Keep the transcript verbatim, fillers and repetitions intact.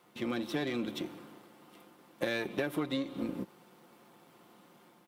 humanitarian duty. Uh, therefore, the